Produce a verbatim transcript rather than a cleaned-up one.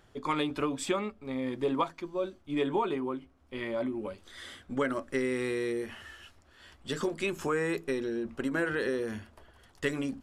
con la introducción eh, del básquetbol y del voleibol eh, al Uruguay? Bueno, eh, Jeff Hopkins fue el primer eh, técnico,